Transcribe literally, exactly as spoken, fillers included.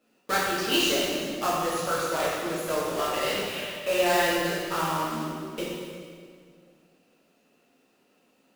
reputation of this first wife who was so beloved, and um, it